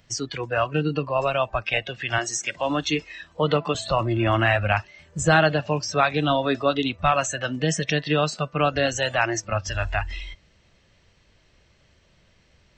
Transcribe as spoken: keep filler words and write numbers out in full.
sutra u Beogradu dogovara o paketu finansijske pomoći od oko sto miliona evra. Zarada Volkswagena u ovoj godini pala sedamdeset četiri posto, prodaja za jedanaest procenata.